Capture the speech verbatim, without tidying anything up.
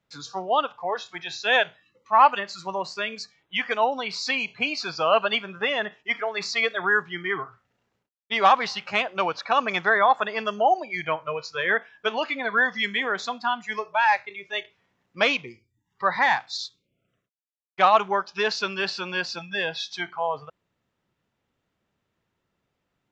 For one, of course, we just said, providence is one of those things you can only see pieces of, and even then, you can only see it in the rearview mirror. You obviously can't know it's coming, and very often in the moment you don't know it's there, but looking in the rearview mirror, sometimes you look back and you think, maybe, perhaps, God worked this and this and this and this to cause that.